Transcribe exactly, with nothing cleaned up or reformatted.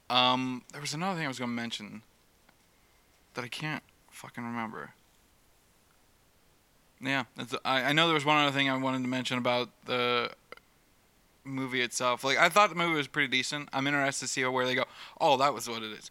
Um, there was another thing I was gonna mention that I can't fucking remember. Yeah, it's, I I know there was one other thing I wanted to mention about the movie itself. Like, I thought the movie was pretty decent. I'm interested to see where they go. Oh, that was what it is.